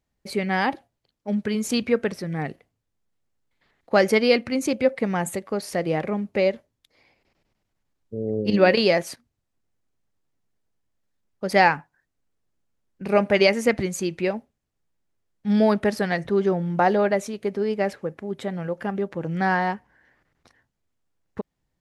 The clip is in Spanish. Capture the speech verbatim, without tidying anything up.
Seleccionar un principio personal. ¿Cuál sería el principio que más te costaría romper y lo Eh, harías? O sea, romperías ese principio muy personal tuyo, un valor así que tú digas, juepucha, no lo cambio por nada.